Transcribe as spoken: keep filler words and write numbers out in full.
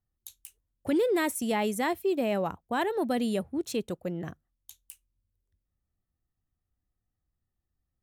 Kunun nasu ya yi zafi da yawa, gwara mu bari ya huce tukunna.